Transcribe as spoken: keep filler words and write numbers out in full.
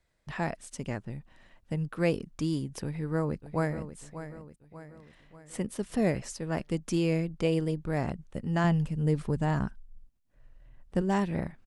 hearts together than great deeds or heroic words, since the first are like the dear daily bread that none can live without. The latter